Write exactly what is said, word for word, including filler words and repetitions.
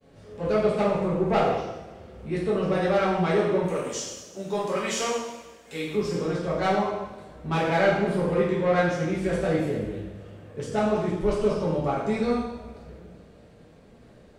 Por tanto, estamos preocupados y esto nos va a llevar a un mayor compromiso. Un compromiso que incluso, y con esto acabo, marcará el curso político ahora en su inicio hasta diciembre. Estamos dispuestos como partido